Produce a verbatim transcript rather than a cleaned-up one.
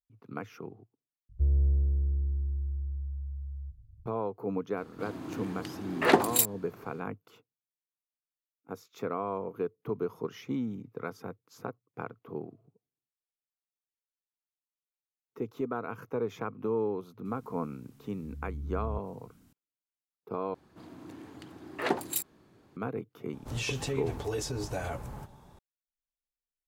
مشو. پاک و مجرد چو مسیحا به فلک، از چراغ تو به خورشید رسد صد پرتو. تکیه بر اختر شب دزد مکن کین عیار، تا مر کی. You should take it to places that